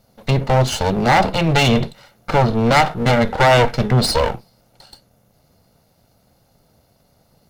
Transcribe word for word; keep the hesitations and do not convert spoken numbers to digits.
people should not, indeed, could not be required to do so.